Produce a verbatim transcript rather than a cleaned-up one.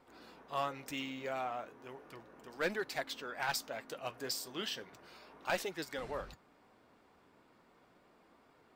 on the, uh, the, the, the render texture aspect of this solution, I think this is going to work.